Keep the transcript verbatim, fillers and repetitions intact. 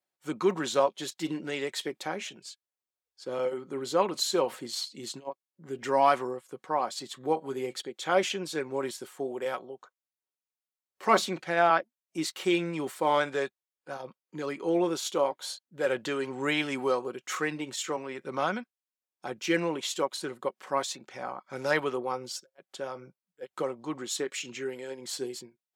the good result just didn't meet expectations. So the result itself is is not the driver of the price. It's what were the expectations and what is the forward outlook. Pricing power is king. You'll find that um, nearly all of the stocks that are doing really well, that are trending strongly at the moment, are generally stocks that have got pricing power, and they were the ones that um, that got a good reception during earnings season